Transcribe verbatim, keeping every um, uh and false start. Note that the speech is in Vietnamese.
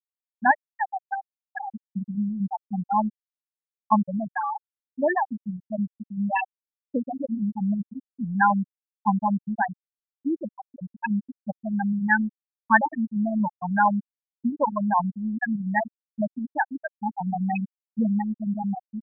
Đó chính là một trong những sở nhân vật thành công. Ông cũng bày tỏ, nếu là một người dân của hiện đại, thì sẽ được hình thành nên chiếc thành nông. Hồng Kông cũng vậy. Chiến dịch phát triển của Anh tiếp tục trong năm mươi năm, họ đã hình thành nên một cộng đồng. Những cuộc vận động trong những năm gần đây đã khiến cho ý thức của cộng đồng này dần mang thêm ra một ý